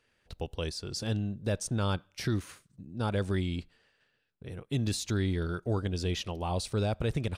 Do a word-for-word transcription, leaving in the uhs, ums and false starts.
multiple places. And that's not true. F- not every, you know, industry or organization allows for that. But I think in